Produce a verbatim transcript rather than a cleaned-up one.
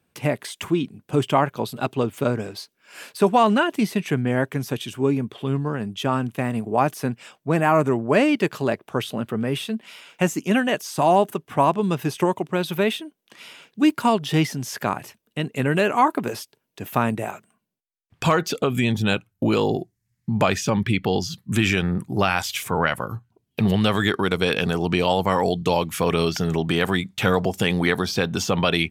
text, tweet, and post articles and upload photos. So while nineteenth century Americans such as William Plumer and John Fanning Watson went out of their way to collect personal information, has the Internet solved the problem of historical preservation? We called Jason Scott, an Internet archivist, to find out. Parts of the Internet will, by some people's vision, last forever. And we'll never get rid of it, and it'll be all of our old dog photos, and it'll be every terrible thing we ever said to somebody